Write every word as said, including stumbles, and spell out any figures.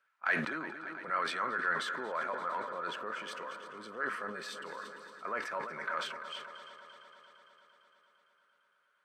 I do. When I was younger during school, I helped my uncle at his grocery store. It was a very friendly store. I liked helping the customers.